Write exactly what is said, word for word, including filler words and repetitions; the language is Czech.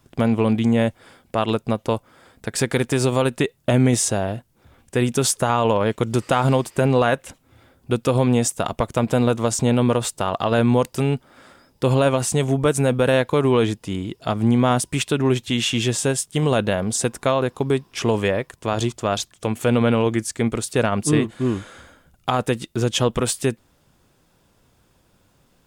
v Londýně pár let na to, tak se kritizovaly ty emise, který to stálo, jako dotáhnout ten led do toho města a pak tam ten led vlastně jenom roztál. Ale Morton tohle vlastně vůbec nebere jako důležitý a vnímá spíš to důležitější, že se s tím ledem setkal jakoby člověk tváří v tvář v tom fenomenologickém prostě rámci mm, mm. a teď začal prostě